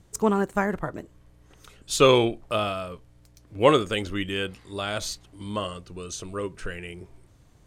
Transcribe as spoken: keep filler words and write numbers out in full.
what's going on at the fire department? So uh, one of the things we did last month was some rope training